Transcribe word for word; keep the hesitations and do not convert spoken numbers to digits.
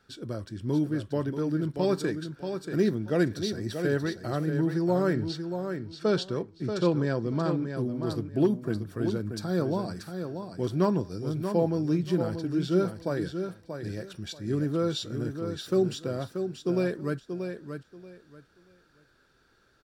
about his movies, bodybuilding and politics, and even got him to say his favourite Arnie movie lines. First up, he told me how the man who was the blueprint for his entire life was none other than former Leeds United reserve player, the ex-Mister Universe and Hercules film star, the late Reg.